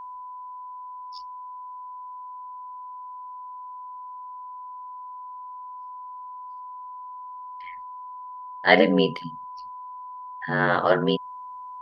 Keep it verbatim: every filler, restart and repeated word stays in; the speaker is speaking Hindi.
अरे मीठी। हाँ और मीठी।